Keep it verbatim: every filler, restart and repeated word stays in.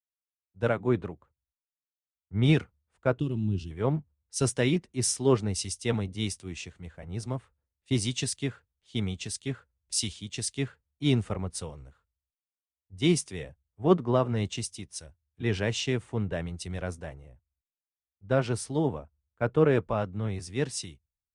Дорогой друг, мир, в котором мы живем, состоит из сложной системы действующих механизмов, физических, химических, психических и информационных. Действие – вот главная частица, лежащая в фундаменте мироздания. Даже слово, которое по одной из версий